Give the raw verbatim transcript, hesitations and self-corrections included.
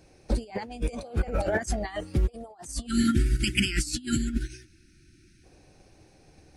cotidianamente en todo el territorio nacional de innovación, de creación,